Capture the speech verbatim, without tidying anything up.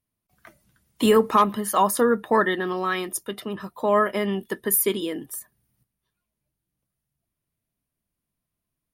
Theopompus also reported an alliance between Hakor and the Pisidians.